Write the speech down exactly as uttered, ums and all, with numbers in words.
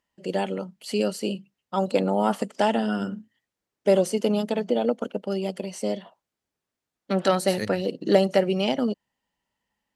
Retirarlo, sí o sí, aunque no afectara, pero sí tenían que retirarlo porque podía crecer. Entonces, Sí. pues, la intervinieron